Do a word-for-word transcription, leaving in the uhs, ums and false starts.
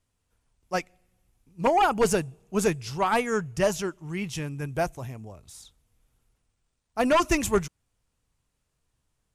Like, Moab was a, was a drier desert region than Bethlehem was. I know things were dry.